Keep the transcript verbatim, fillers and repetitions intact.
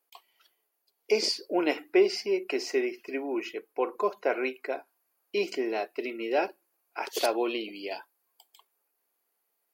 Es una especie que se distribuye por Costa Rica, Isla Trinidad hasta Bolivia.